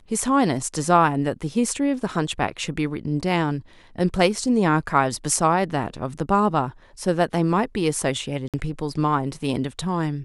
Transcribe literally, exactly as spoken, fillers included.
His Highness designed that the history of the hunchback should be written down and placed in the archives beside that of the barber, so that they might be associated in people's mind to the end of time.